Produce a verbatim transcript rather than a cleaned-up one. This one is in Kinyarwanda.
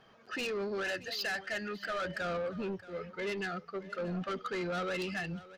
kwibohora dushaka nuko abagabo bahinga abagore n'abakobwa bumva ko iwabo ari hano.